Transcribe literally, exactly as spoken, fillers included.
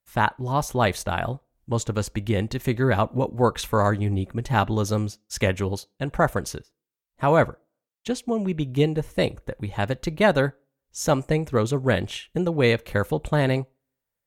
fat loss lifestyle, most of us begin to figure out what works for our unique metabolisms, schedules, and preferences. However, just when we begin to think that we have it together, something throws a wrench in the way of careful planning,